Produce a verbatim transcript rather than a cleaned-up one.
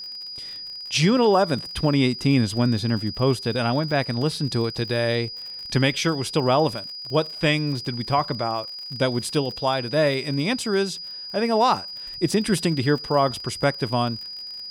June eleventh, twenty eighteen is when this interview posted, and I went back and listened to it today to make sure it was still relevant. What things did we talk about that would still apply today? And the answer is, I think, a lot. It's interesting to hear Parag's perspective on